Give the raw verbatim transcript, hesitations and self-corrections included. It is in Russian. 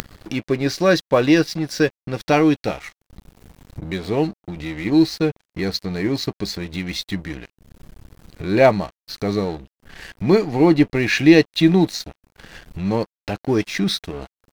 и понеслась по лестнице на второй этаж. Бизон удивился и остановился посреди вестибюля. «Ляма», — сказал он, — «мы вроде пришли оттянуться, но такое чувство,